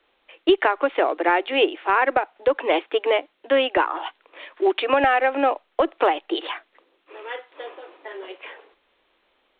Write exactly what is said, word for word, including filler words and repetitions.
i kako se obrađuje i farba dok ne stigne do igala. Učimo naravno od pletilja.